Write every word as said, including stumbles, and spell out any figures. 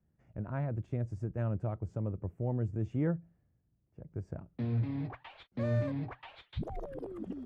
And I had the chance to sit down and talk with some of the performers this year. Check this out.